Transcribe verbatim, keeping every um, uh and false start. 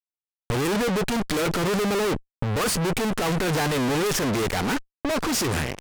Railway booking क्लर्कहरूले मलाई बस booking counter जाने निर्देशन दिएकामा म खुसी भएँ।